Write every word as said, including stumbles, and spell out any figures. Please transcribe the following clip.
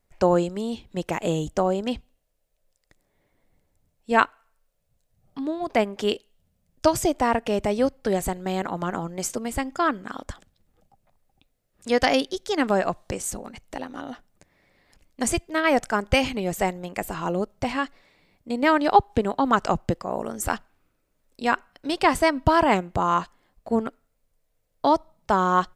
toimii, mikä ei toimi. Ja muutenkin tosi tärkeitä juttuja sen meidän oman onnistumisen kannalta, joita ei ikinä voi oppia suunnittelemalla. No sit nämä, jotka on tehnyt jo sen, minkä sä haluat tehdä, niin ne on jo oppinut omat oppikoulunsa. Ja mikä sen parempaa, kun ottaa